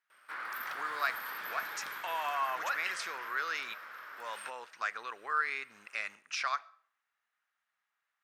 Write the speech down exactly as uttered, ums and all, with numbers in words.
We were like, what? Uh, Which what? made us feel really, well, both like a little worried and, and shocked